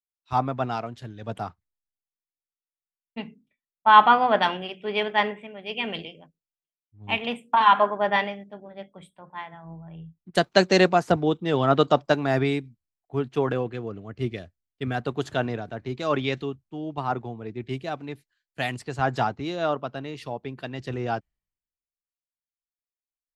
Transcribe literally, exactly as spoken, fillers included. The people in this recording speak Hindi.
हाँ मैं बना रहा हूँ छल्ले, बता। हम्म, पापा को बताऊंगी, तुझे बताने से मुझे क्या मिलेगा? हम्म, एटलीस्ट पापा को बताने से तो मुझे कुछ तो फायदा होगा ही। जब तक तेरे पास सबूत नहीं होगा ना तो तब तक मैं भी खुद चौड़े होके बोलूंगा, ठीक है, कि मैं तो कुछ कर नहीं रहा था, ठीक है। और ये तू तू बाहर घूम रही थी, ठीक है, अपनी फ्रेंड्स के साथ जाती है और पता नहीं शॉपिंग करने चली जाती।